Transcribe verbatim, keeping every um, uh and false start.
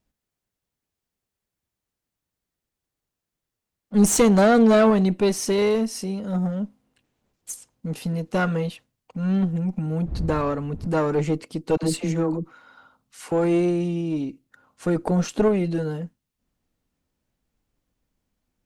Encenando, né? O N P C, sim, aham. Infinitamente. Uhum, muito da hora, muito da hora. O jeito que todo esse jogo foi, foi construído, né?